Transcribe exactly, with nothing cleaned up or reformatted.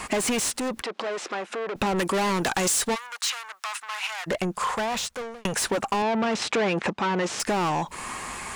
As he stooped to place my food upon the ground, I swung the chain above my head and crashed the lynx with all my strength upon his skull.